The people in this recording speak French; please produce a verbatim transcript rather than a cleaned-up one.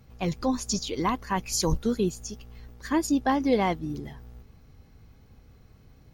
Elle constitue l'attraction touristique principale de la ville.